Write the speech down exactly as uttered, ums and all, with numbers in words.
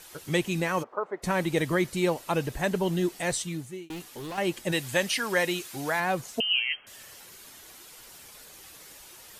making now the perfect time to get a great deal on a dependable new S U V like an adventure-ready RAV four.